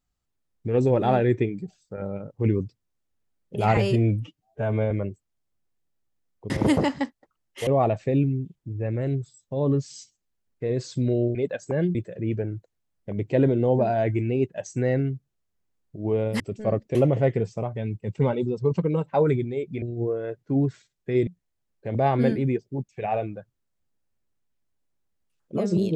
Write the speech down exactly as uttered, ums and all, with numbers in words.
بالمناسبة هو الأعلى مم. ريتنج في آه، هوليوود. دي الأعلى حقيقة. ريتنج تماما. كنت بتفرجوا على فيلم زمان خالص، كان اسمه جنية أسنان دي تقريبا. كان بيتكلم إن هو مم. بقى جنية أسنان. وتتفرج مم. لما فاكر الصراحة كان كان فيلم عن إيه بالظبط، كنت فاكر إن هو اتحول لجنية جنية وتوث فيري. كان بقى عمال مم. إيه بيخوض في العالم ده. خلاص. جميل.